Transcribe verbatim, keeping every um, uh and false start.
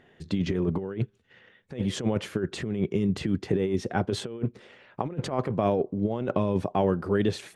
D J Ligori. Thank you so much for tuning into today's episode. I'm going to talk about one of our greatest